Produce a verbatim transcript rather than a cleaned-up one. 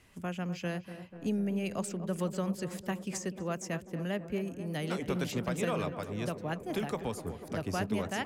Uważam, że im mniej osób dowodzących w takich sytuacjach, tym lepiej i najlepiej. No i to też nie pani rola. Pani jest Dokładnie tylko tak. posłem w takiej Dokładnie sytuacji. Tak.